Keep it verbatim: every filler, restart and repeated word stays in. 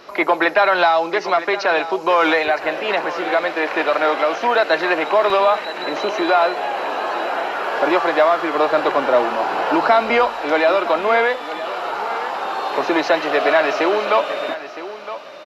Que completaron la undécima fecha del fútbol en la Argentina, específicamente de este torneo de clausura. Talleres de Córdoba, en su ciudad, perdió frente a Banfield por dos tantos contra uno. Lujambio, el goleador con nueve. José Luis Sánchez de penal, el segundo.